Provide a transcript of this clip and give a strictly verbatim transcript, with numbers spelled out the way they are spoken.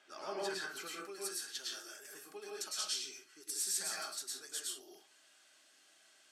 The army just had to throw bullets at each other, and if a bullet touched you, you had to sit out until the next war.